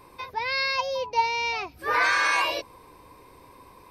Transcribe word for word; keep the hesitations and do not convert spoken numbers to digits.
Friday. Friday.